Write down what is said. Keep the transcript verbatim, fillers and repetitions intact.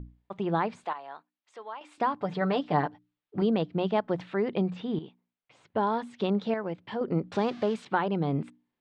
healthy lifestyle, so why stop with your makeup? We make makeup with fruit and tea, spa skincare with potent plant-based vitamins,